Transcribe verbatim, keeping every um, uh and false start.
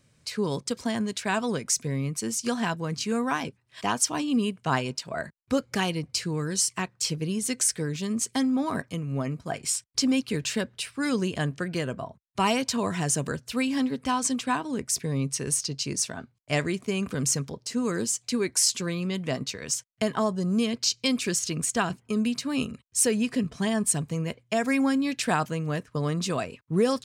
tool to plan the travel experiences you'll have once you arrive. That's why you need Viator. Book guided tours, activities, excursions, and more in one place to make your trip truly unforgettable. Viator has over three hundred thousand travel experiences to choose from. Everything from simple tours to extreme adventures and all the niche, interesting stuff in between. So you can plan something that everyone you're traveling with will enjoy. Real